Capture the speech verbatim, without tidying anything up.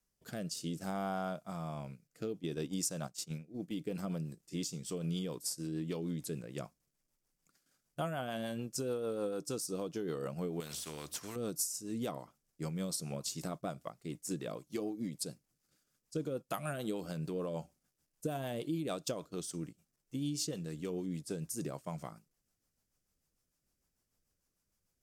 看其他啊、呃、科别的医生啊，请务必跟他们提醒说你有吃忧郁症的药。当然这这时候就有人会问说，除了吃药啊，有没有什么其他办法可以治疗忧郁症？这个当然有很多咯，在医疗教科书里，第一线的忧郁症治疗方法